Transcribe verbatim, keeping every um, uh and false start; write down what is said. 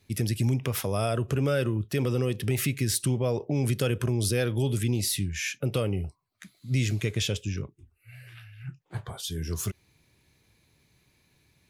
e temos aqui muito para falar. O primeiro tema da noite, Benfica e Setúbal, um vitória por um zero, gol do Vinícius. António, diz-me o que é que achaste do jogo. Epá, sim, o jogo foi